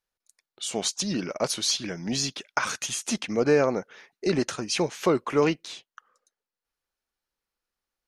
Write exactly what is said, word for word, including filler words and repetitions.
Son style associe la musique artistique moderne et les traditions folkloriques.